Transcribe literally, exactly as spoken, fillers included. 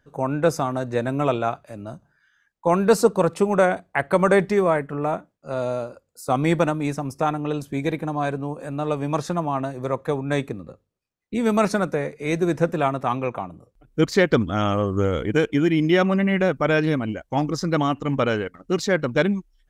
കോൺഗ്രസ് ആണ്, ജനങ്ങളല്ല എന്ന്. കോൺഗ്രസ് കുറച്ചും കൂടെ അക്കമഡേറ്റീവ് ആയിട്ടുള്ള സമീപനം ഈ സംസ്ഥാനങ്ങളിൽ സ്വീകരിക്കണമായിരുന്നു എന്നുള്ള വിമർശനമാണ് ഇവരൊക്കെ ഉന്നയിക്കുന്നത്. ഈ വിമർശനത്തെ ഏത് വിധത്തിലാണ് താങ്കൾ കാണുന്നത്? തീർച്ചയായിട്ടും ഇത് ഇതൊരു ഇന്ത്യ മുന്നണിയുടെ പരാജയമല്ല, കോൺഗ്രസിന്റെ മാത്രം പരാജയമാണ്. തീർച്ചയായിട്ടും കാര്യം